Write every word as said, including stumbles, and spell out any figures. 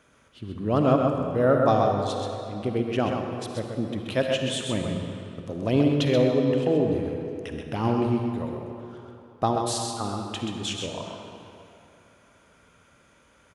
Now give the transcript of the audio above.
He would run up the bare boughs and give a jump, expecting to catch and swing, but the lame tail wouldn't hold him, and down he'd go, bounce onto the straw.